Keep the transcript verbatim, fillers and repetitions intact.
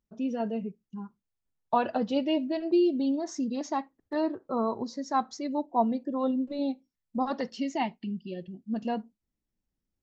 ही ज्यादा हिट था। और अजय देवगन भी बीइंग अ सीरियस एक्टर उस हिसाब से वो कॉमिक रोल में बहुत अच्छे से एक्टिंग किया था। मतलब